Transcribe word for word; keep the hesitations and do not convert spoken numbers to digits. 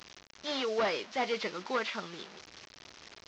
意味在这整个过程里面。